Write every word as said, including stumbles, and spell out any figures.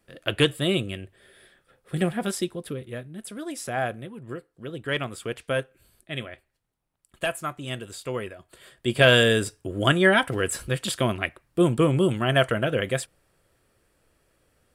a good thing, and we don't have a sequel to it yet, and it's really sad, and it would work really great on the Switch. But anyway, that's not the end of the story, though, because one year afterwards, they're just going like boom, boom, boom, right after another, I guess.